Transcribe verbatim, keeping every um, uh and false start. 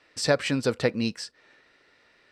conceptions of techniques.